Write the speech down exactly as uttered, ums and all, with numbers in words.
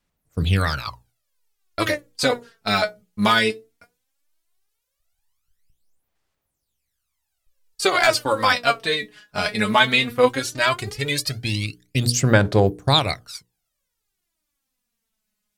from here on out. Okay, so uh, my so as for my update, uh, you know, my main focus now continues to be instrumental products.